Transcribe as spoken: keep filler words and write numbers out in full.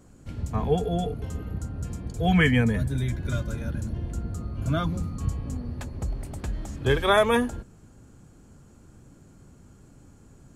हाँ ओ ओ ओ मेरिया ने आज लेट कराता यार है ना को लेट कराया मैं